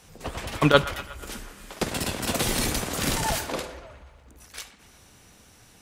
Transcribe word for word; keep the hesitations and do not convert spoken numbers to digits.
I'm dead.